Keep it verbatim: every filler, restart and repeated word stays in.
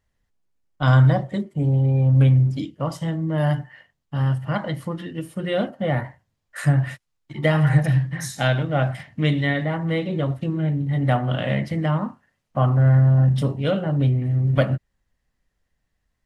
À, Netflix thì mình chỉ có xem à, à, Fast and Furi- Furious thôi à. Chị đam à, đúng rồi, mình à, đam mê cái dòng phim hành, hành động ở trên đó, còn à, chủ yếu là mình vẫn